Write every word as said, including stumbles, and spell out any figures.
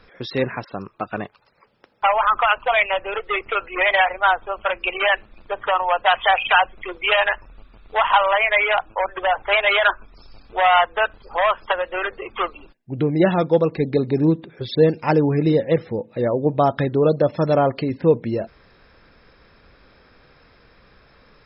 Xuseen Xasan Dhaqane. waxaan ka codsanaynaa dawladda Itoobiya inay arrimaha soo farageliyaan dadkan wada shacabka Itoobiyana waxa laynaya oo dhibaateynayana waa dad hoos taga dawladda Itoobiya. Gudoomiyaha gobolka Galgaduud Xuseen Cali Weheliye Cirfo ayaa ugu baaqay dawladda federaalka Itoobiya